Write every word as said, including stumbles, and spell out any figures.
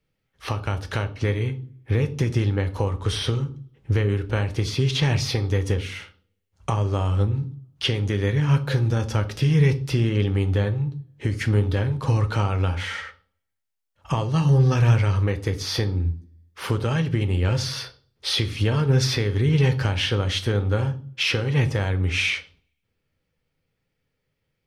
Fakat kalpleri reddedilme korkusu ve ürpertisi içerisindedir. Allah'ın kendileri hakkında takdir ettiği ilminden, hükmünden korkarlar. Allah onlara rahmet etsin. Fudayl bin İyaz, Süfyan-ı Sevri ile karşılaştığında şöyle dermiş: